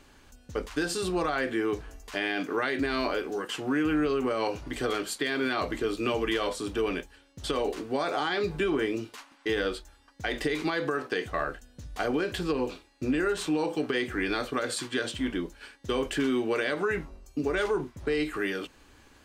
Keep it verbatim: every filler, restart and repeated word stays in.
But this is what I do, and right now it works really, really well because I'm standing out because nobody else is doing it. So what I'm doing is I take my birthday card. I went to the nearest local bakery, and that's what I suggest you do. Go to whatever, whatever bakery is.